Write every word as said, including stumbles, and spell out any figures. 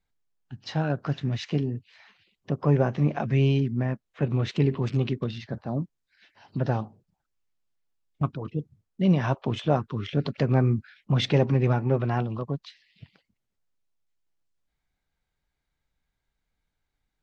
अच्छा, कुछ मुश्किल। तो कोई बात नहीं, अभी मैं फिर मुश्किल ही पूछने की कोशिश करता हूँ। बताओ। आप पूछो। नहीं नहीं, आप पूछ लो, आप पूछ लो, तब तक मैं मुश्किल अपने दिमाग में बना लूंगा कुछ।